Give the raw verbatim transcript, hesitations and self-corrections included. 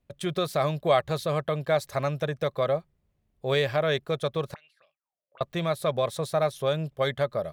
ଅଚ୍ୟୁତ ସାହୁଙ୍କୁ ଆଠ ଶହ ଟଙ୍କା ସ୍ଥାନାନ୍ତରିତ କର ଓ ଏହାର ଏକ ଚତୁର୍ଥାଂଶ ପ୍ରତିମାସ ବର୍ଷ ସାରା ସ୍ୱୟଂ ପଇଠ କର।